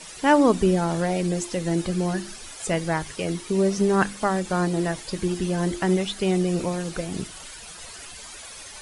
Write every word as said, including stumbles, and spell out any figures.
"That will be all right, Mister Ventimore," said Rapkin, who was not far gone enough to be beyond understanding or obeying.